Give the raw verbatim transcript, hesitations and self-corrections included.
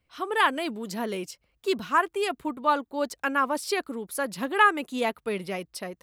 हमरा नहि बूझल अछि कि भारतीय फुटबॉल कोच अनावश्यक रूपसँ झगड़ामे किएक पड़ि जाइत छथि।